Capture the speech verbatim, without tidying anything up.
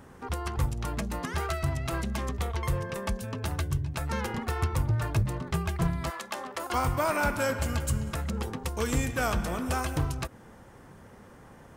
Babara de tutu, oyinda mọ́lá.